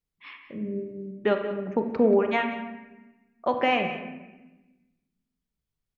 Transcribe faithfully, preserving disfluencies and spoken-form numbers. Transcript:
Ừm, được phục thù nha. Ok.